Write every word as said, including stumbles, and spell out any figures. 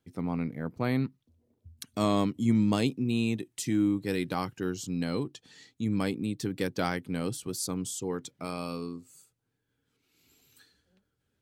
them on an airplane. Um, you might need to get a doctor's note. You might need to get diagnosed with some sort of